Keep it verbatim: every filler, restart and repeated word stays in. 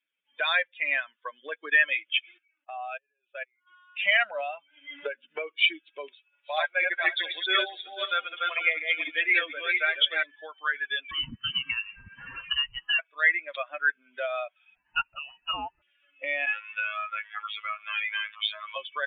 dive cam from Liquid Image. Uh, it is a camera that both shoots both five megapixel stills, seven twenty-eight H D video that is actually incorporated into a rating of one hundred and uh, and uh, that covers about ninety-nine percent of most